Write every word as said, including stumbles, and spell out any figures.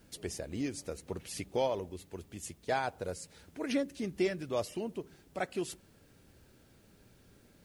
especialistas, por psicólogos, por psiquiatras, por gente que entende do assunto, para que os